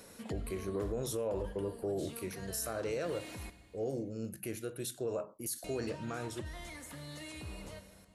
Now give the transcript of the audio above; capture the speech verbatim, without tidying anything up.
o queijo gorgonzola, colocou o queijo mussarela ou um queijo da tua escolha, escolha mais o